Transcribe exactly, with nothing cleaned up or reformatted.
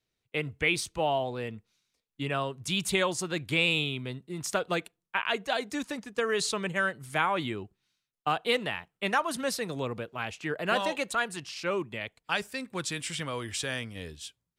and baseball and, you know, details of the game and, and stuff. Like, I, I do think that there is some inherent value uh, in that. And that was missing a little bit last year. And well, I think at times it showed, Nick. I think what's interesting about what you're saying is